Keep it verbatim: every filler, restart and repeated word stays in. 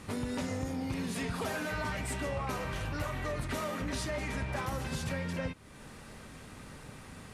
Music when the lights go out, love goes cold in the shades of thousand strange faces.